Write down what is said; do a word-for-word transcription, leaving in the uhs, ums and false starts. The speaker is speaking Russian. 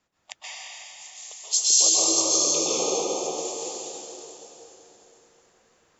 Степан Адамов.